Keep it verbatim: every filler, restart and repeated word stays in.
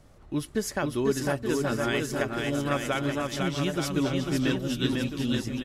Os pescadores artesanais que atuam nas águas atingidas pelo rompimento de dois mil e quinze